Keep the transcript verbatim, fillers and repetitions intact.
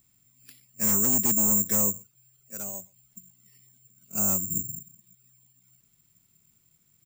And I really didn't want to go at all. Um,